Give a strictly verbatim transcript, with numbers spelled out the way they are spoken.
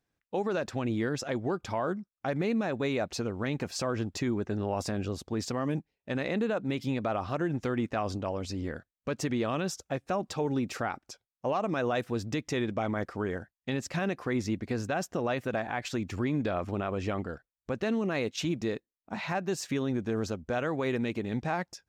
Over that twenty years, I worked hard. I made my way up to the rank of Sergeant two within the Los Angeles Police Department, and I ended up making about one hundred thirty thousand dollars a year. But to be honest, I felt totally trapped. A lot of my life was dictated by my career, and it's kind of crazy because that's the life that I actually dreamed of when I was younger. But then when I achieved it, I had this feeling that there was a better way to make an impact,